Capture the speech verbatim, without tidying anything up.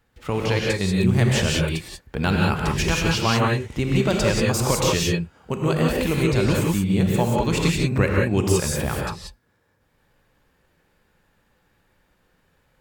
Project in New Hampshire liegt, benannt nach dem Staffelschwein, dem libertären Maskottchen, und nur elf Kilometer Luftlinie vom berüchtigten Bretton Woods entfernt.